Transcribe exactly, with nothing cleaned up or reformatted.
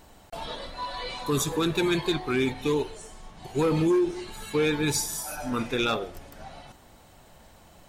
Consecuentemente, el proyecto fue muy fue desmantelado.